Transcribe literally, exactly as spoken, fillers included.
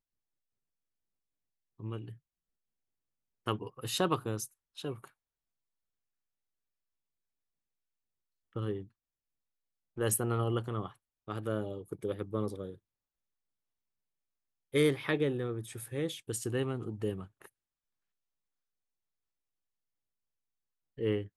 امال ايه؟ طب الشبكة يا اسطى، الشبكة. طيب. لا استنى، انا اقول لك انا واحدة. واحدة كنت بحبها وانا صغير. ايه الحاجة اللي ما بتشوفهاش بس دايما قدامك؟ ايه؟